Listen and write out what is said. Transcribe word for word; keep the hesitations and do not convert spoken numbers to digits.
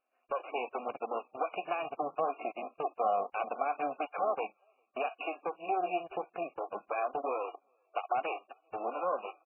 Located with the most recognizable voices in football and the man who's recording the actions of millions of people around the world. That man is the one and only